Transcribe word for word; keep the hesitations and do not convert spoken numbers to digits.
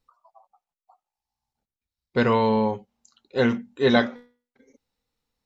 Pero el, el, ac-